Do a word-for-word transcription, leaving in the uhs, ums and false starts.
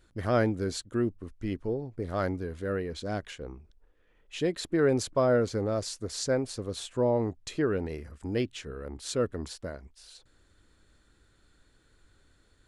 Behind this group of people, behind their various actions, Shakespeare inspires in us the sense of a strong tyranny of nature and circumstance.